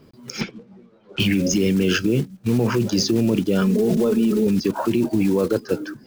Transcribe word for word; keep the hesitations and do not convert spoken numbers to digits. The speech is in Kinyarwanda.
Ibi byemejwe n'umuvugizi w'Umuryango w'Abibumbye kuri uyu wa Gatatu